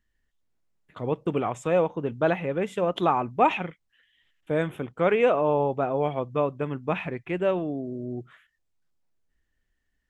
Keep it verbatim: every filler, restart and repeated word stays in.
خبطته بالعصايه واخد البلح يا باشا واطلع على البحر. فاهم؟ في القريه اه بقى، واقعد بقى قدام البحر كده و...